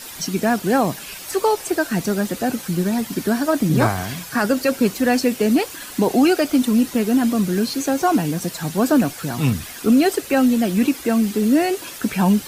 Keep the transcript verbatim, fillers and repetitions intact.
시기도 하고요. 수거업체가 가져가서 따로 분류를 하기도 하거든요. 네. 가급적 배출하실 때는 뭐 우유 같은 종이팩은 한번 물로 씻어서 말려서 접어서 넣고요. 음. 음료수병이나 유리병 등은 그 병